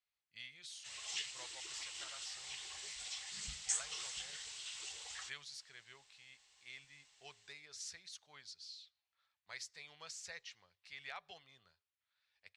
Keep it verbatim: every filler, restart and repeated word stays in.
E isso provoca separação. E lá em Provérbios, Deus escreveu que ele odeia seis coisas, mas tem uma sétima que ele abomina. É